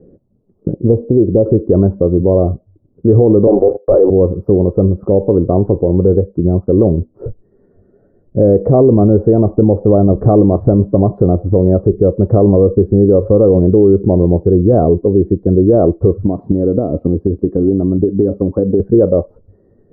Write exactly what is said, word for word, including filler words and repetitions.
Västervik, där tycker jag mest att vi bara vi håller dem borta i vår zon och sen skapar vi ett anfall på dem och det räcker ganska långt. Eh, Kalmar nu senast, det måste vara en av Kalmars sämsta matcher den här säsongen. Jag tycker att när Kalmar var uppe i Smidgård förra gången, då utmanade de oss rejält och vi fick en rejält tuff match nere där som vi lyckades vinna. Men det, det som skedde i fredags